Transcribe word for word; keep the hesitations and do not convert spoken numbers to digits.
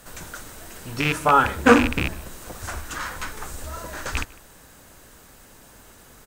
Define.